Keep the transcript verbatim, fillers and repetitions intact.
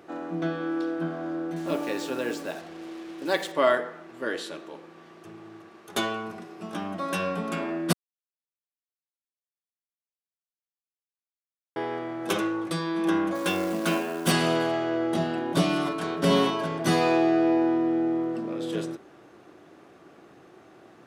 Okay, so there's that. The next part, very simple.